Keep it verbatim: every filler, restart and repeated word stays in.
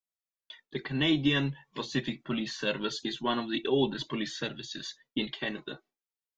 The Canadian Pacific Police Service is one of the oldest police services in Canada.